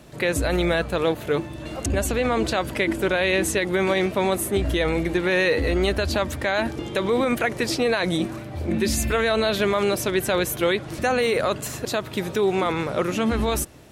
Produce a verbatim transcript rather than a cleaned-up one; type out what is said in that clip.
Z anime to Lofru. Na sobie mam czapkę, która jest jakby moim pomocnikiem. Gdyby nie ta czapka, to byłbym praktycznie nagi, gdyż sprawia ona, że mam na sobie cały strój. Dalej od czapki w dół mam różowe włosy.